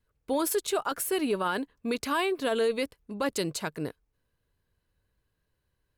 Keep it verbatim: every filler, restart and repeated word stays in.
پونٛسہٕ چھُ اَکثر یِوان مِٹھاین رلٲوِتھ بَچن چھکنہٕ۔